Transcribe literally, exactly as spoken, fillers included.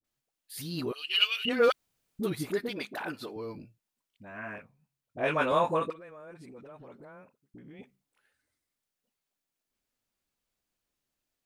Sí, weón. Yo lo veo en tu bicicleta y me canso, weón. Claro. A ver, hermano, vamos con otro tema, a ver si encontramos por acá.